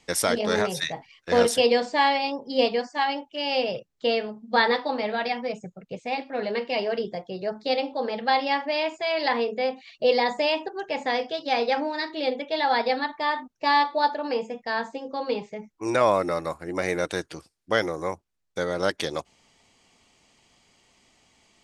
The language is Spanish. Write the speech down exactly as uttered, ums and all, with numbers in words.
y Exacto, es es así, mixta, es porque así. ellos saben, y ellos saben que, que van a comer varias veces, porque ese es el problema que hay ahorita, que ellos quieren comer varias veces, la gente, él hace esto porque sabe que ya ella es una cliente que la va a llamar cada, cada cuatro meses, cada cinco meses. No, no, no, imagínate tú. Bueno, no, de verdad que no.